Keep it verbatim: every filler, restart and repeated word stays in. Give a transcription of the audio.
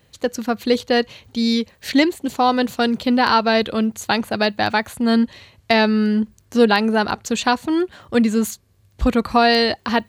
dazu verpflichtet, die schlimmsten Formen von Kinderarbeit und Zwangsarbeit bei Erwachsenen ähm, so langsam abzuschaffen. Und dieses Protokoll hat